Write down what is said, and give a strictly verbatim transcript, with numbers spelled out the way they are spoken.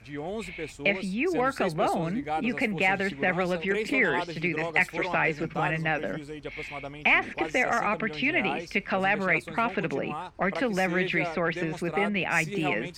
If you work alone, you can gather several of your peers to do this exercise with one another. Ask if there are opportunities to collaborate profitably or to leverage resources within the ideas